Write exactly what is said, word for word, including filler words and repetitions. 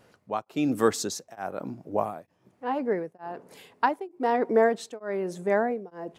Joaquin versus Adam. Why? I agree with that. I think mar- Marriage Story is very much